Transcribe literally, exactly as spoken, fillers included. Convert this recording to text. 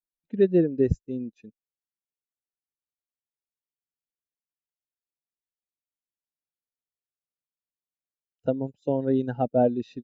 Teşekkür ederim desteğin için. Tamam, sonra yine haberleşiriz.